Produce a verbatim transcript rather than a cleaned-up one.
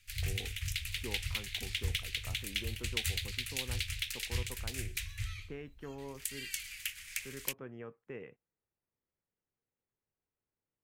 こう観光協会とかそういうイベント情報を欲しそうなところとかに提供するすることによって